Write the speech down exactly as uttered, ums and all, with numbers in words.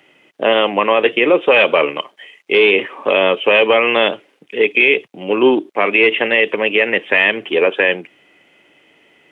මොනවද කියලා සොයා බලනවා. ඒ සොයා බලන එකේ මුළු පර්යේෂණයටම කියන්නේ සෑම් කියලා. සෑම්